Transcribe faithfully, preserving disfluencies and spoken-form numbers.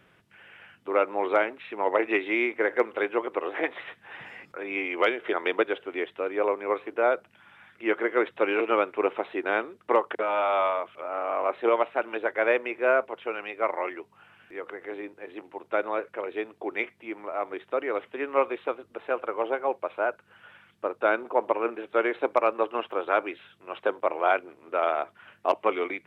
durant molts anys i me'l vaig llegir, crec que amb tretze o catorze anys. I bueno, finalment vaig estudiar història a la universitat i jo crec que la història és una aventura fascinant, però que a la seva vessant més acadèmica pot ser una mica rotllo. Jo crec que és, és important que la gent connecti amb, amb la història. La història no deixa de ser altra cosa que el passat. Per tant, quan parlem d'història estem parlant dels nostres avis, no estem parlant del Paleolític.